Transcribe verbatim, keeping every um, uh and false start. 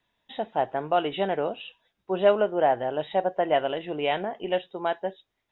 Safata amb oli generós, poseu la dorada, la ceba tallada a la juliana i les tomates